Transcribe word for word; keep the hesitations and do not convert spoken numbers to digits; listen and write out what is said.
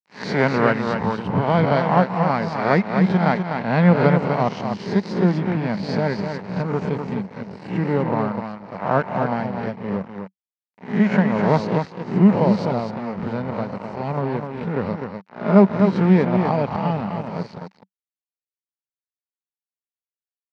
Ready sports provided by Art Mize, Lightning Tonight, annual benefit auction, six thirty p m Saturday, September fifteenth, at the Studio Barn, the Art Mize at New York. Featuring a rustic food hall style meal presented by the Flonnery of Kinderhook, an oak pizzeria Napolitana of Hudson.